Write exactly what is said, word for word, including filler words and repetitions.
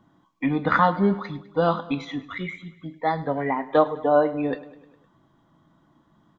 Le dragon prit peur et se précipita dans la Dordogne.